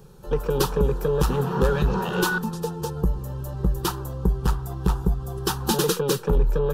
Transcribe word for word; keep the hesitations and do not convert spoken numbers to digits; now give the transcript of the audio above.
Lick a lick a lick a lick, you ruined me. Lick a lick a lick a lick.